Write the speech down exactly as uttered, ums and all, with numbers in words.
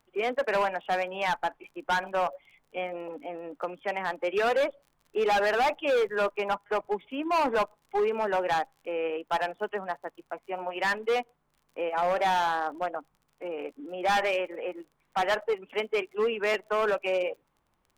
presidente, pero bueno, ya venía participando en, en comisiones anteriores, y la verdad que lo que nos propusimos lo pudimos lograr, eh, y para nosotros es una satisfacción muy grande. Eh, ahora, bueno, eh, mirar el, el pararte enfrente del club y ver todo lo que